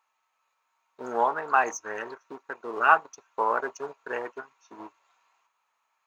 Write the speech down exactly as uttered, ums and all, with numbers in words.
Um homem mais velho fica do lado de fora de um prédio antigo.